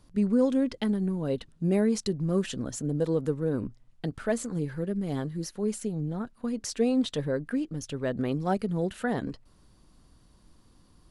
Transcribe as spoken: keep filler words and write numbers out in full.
Bewildered and annoyed, Mary stood motionless in the middle of the room, and presently heard a man whose voice seemed not quite strange to her greet Mister Redmain like an old friend.